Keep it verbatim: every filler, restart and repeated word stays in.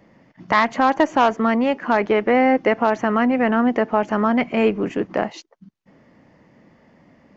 در چارت سازمانی کاگب دپارتمانی به نام دپارتمان A وجود داشت.